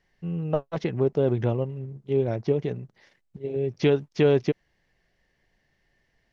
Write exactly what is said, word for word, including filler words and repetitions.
nói chuyện vui tươi bình thường luôn, như là chưa có chuyện, như chưa chưa chưa